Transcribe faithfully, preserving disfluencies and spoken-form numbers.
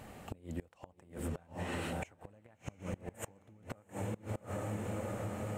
négy öt hat évben, és a kollégák nagyon jól fordultak.